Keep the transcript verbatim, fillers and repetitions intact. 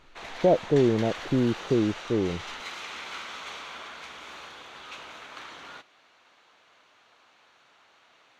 Set green at Q T soon.